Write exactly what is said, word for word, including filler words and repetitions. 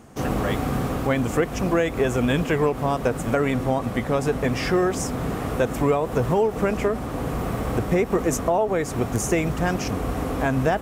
brake. When the friction brake is an integral part, that's very important because it ensures that throughout the whole printer, the paper is always with the same tension, and that